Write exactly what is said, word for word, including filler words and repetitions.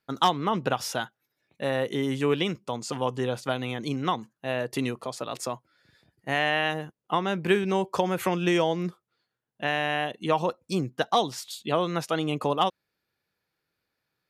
en annan brasse eh, i Joel Linton som var dyrast värvningen innan eh, till Newcastle alltså. Eh, ja men Bruno kommer från Lyon. Eh, jag har inte alls, jag har nästan ingen koll alls